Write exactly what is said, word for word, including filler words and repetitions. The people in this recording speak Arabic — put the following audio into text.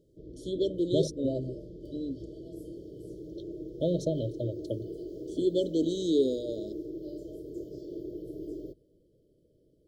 في برضه ليه اه سامع سامع طبعا في برضه ليه